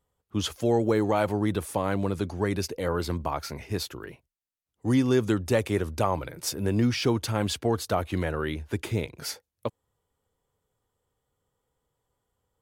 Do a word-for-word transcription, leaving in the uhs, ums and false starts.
whose four-way rivalry defined one of the greatest eras in boxing history. Relive their decade of dominance in the new Showtime sports documentary, The Kings.